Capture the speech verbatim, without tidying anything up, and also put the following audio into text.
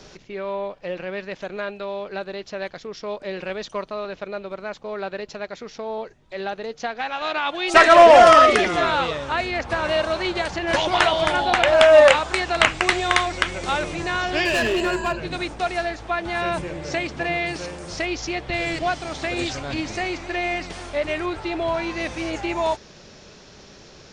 El revés de Fernando, la derecha de Acasuso, el revés cortado de Fernando Verdasco, la derecha de Acasuso, en la derecha ganadora. Winner. ¡Se acabó! Ahí está, ahí está, de rodillas en el suelo Fernando Verdasco, aprieta los puños, al final sí. terminó el partido, victoria de España, seis tres, seis siete, cuatro seis y seis tres en el último y definitivo.